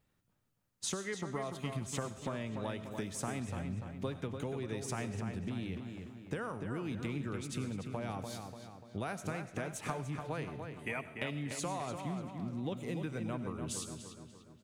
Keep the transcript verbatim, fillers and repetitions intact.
Sergei Bobrovsky can start playing like they signed him, like the goalie they signed him to be, they're a really dangerous team in the playoffs. Last night, that's how he played. Yep. And you saw, if you look into the numbers,